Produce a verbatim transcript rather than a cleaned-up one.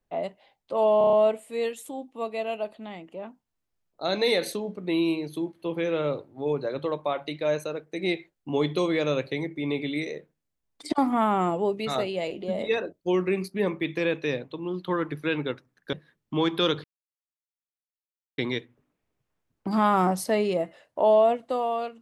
है। तो और फिर सूप वगैरह रखना है क्या? आ, नहीं यार, सूप नहीं, सूप तो फिर आ, वो हो जाएगा थोड़ा पार्टी का। ऐसा रखते कि मोहितो वगैरह रखेंगे पीने के लिए। अच्छा हाँ, वो भी हाँ, सही आइडिया है। क्योंकि यार कोल्ड ड्रिंक्स भी हम पीते रहते हैं, तो हम लोग थोड़ा डिफरेंट कर, कर मोहितो रखेंगे। हाँ सही है। और तो और